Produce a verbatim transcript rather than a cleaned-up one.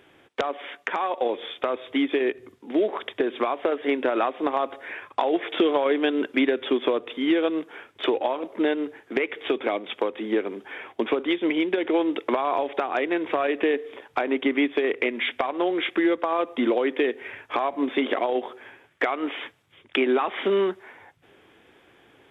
das Chaos, das diese Wucht des Wassers hinterlassen hat, aufzuräumen, wieder zu sortieren, zu ordnen, wegzutransportieren. Und vor diesem Hintergrund war auf der einen Seite eine gewisse Entspannung spürbar. Die Leute haben sich auch ganz gelassen